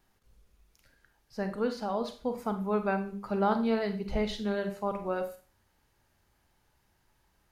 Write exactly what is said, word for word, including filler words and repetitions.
Sein größter Ausbruch fand wohl beim Colonial Invitational in Fort Worth.